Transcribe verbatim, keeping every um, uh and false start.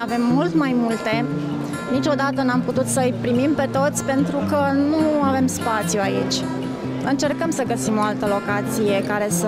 Avem mult mai multe. Niciodată n-am putut să-i primim pe toți pentru că nu avem spațiu aici. Încercăm să găsim o altă locație care să